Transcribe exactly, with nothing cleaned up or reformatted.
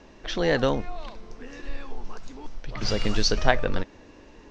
Actually, I don't. Because I can just attack them. And